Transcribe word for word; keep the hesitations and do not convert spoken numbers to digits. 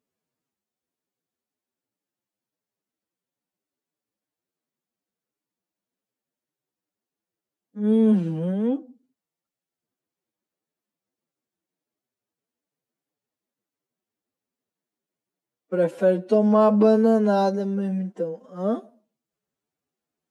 Uhum. Prefere tomar bananada mesmo então, hã?